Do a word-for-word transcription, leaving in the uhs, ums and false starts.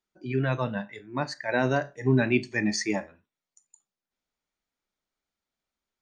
i una dona emmascarada en una nit veneciana.